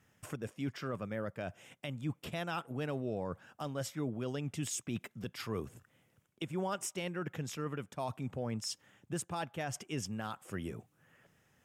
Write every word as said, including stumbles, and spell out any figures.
for the future of America, and you cannot win a war unless you're willing to speak the truth. If you want standard conservative talking points, this podcast is not for you.